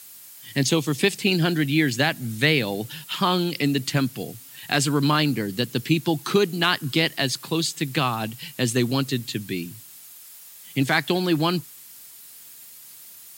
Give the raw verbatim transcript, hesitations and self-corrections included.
And so for fifteen hundred years, that veil hung in the temple as a reminder that the people could not get as close to God as they wanted to be. In fact, only one